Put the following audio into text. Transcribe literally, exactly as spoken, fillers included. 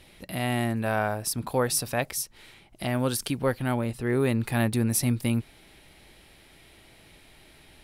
and uh, some chorus effects, and we'll just keep working our way through and kind of doing the same thing.